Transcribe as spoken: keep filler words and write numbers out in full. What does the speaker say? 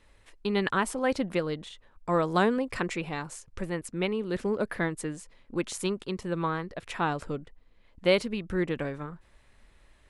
in an isolated village or a lonely country house presents many little occurrences which sink into the mind of childhood, there to be brooded over.